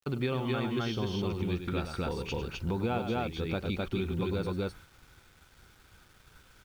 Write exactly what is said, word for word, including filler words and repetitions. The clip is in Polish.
odbiorą najwyższą z możliwych klas społecznych. Bogacze to takich, których bogactwo